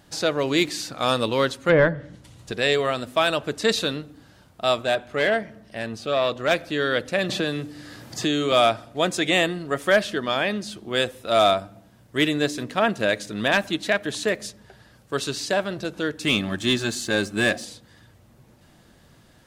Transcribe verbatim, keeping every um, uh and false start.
Several weeks on the Lord's Prayer. Today we're on the final petition of that prayer, and so I'll direct your attention to uh, once again refresh your minds with uh, reading this in context in Matthew chapter six, verses seven to thirteen, where Jesus says this: